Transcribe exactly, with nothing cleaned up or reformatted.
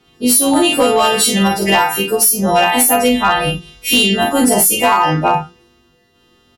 Il suo unico ruolo cinematografico sinora è stato in Honey, film con Jessica Alba.